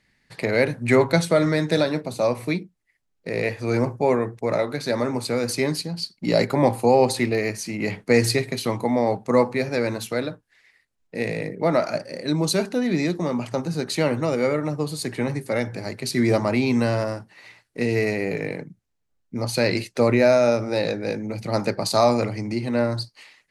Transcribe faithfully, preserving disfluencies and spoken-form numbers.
Que ver, yo casualmente el año pasado fui, eh, estuvimos por, por algo que se llama el Museo de Ciencias y hay como fósiles y especies que son como propias de Venezuela. Eh, bueno, a- el museo está dividido como en bastantes secciones, ¿no? Debe haber unas doce secciones diferentes. Hay que si vida marina, eh, no sé, historia de, de nuestros antepasados, de los indígenas.